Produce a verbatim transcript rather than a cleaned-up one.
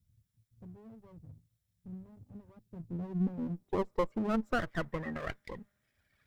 The boy waited, and then interrupted the old man just as he himself had been interrupted.